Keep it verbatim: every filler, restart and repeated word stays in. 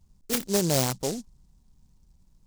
eating an apple.